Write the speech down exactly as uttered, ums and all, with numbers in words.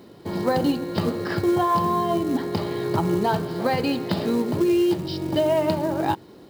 ready to climb. I'm not ready to reach there.